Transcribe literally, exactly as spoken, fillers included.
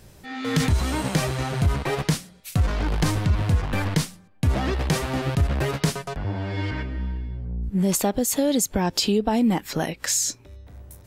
This episode is brought to you by Netflix.